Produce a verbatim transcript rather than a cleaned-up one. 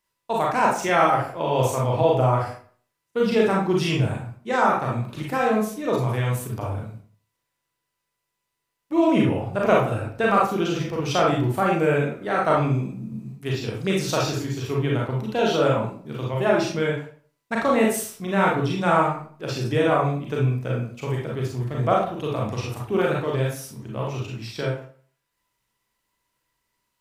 o wakacjach, o samochodach. Spędziłem tam godzinę. Ja tam klikając i rozmawiając z tym panem. Było miło, naprawdę. Temat, który żeśmy poruszali, był fajny. Ja tam, wiecie, w międzyczasie sobie coś robiłem na komputerze, rozmawialiśmy. Na koniec minęła godzina, ja się zbieram i ten, ten człowiek na koniec mówi: panie Bartku, to tam proszę fakturę na koniec. Mówię: dobrze, rzeczywiście.